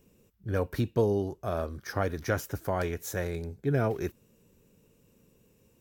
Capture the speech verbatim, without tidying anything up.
You know, people um, try to justify it saying, you know, it